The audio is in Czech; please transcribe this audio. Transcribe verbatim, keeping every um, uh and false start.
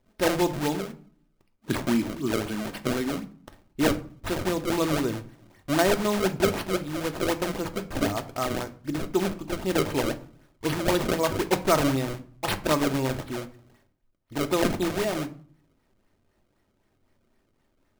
Ten bod Blum? Typuji uzavřenou odpovědí. Jo, přesně o tomhle mluvím. Najednou mi drž lidí začalo o tom přesně ptát a když k tomu skutečně došlo, ozvali se hlasy o karmě, o spravedlnosti. Kdo to vlastně žijeme?